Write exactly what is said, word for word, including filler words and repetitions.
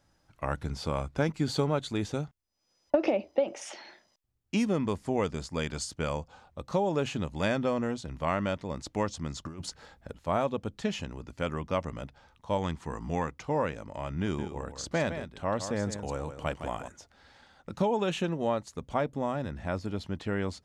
Arkansas. Thank you so much, Lisa. Okay, thanks. Even before this latest spill, a coalition of landowners, environmental, and sportsmen's groups had filed a petition with the federal government calling for a moratorium on new or expanded tar sands oil pipelines. The coalition wants the pipeline and hazardous materials